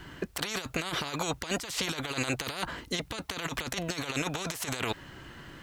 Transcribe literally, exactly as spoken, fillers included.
ತ್ರಿರತ್ನ ಹಾಗೂ ಪಂಚಶೀಲಗಳ ನಂತರ ಇಪ್ಪತ್ತೆರಡು ಪ್ರತಿಜ್ಞೆಗಳನ್ನು ಬೋಧಿಸಿದರು.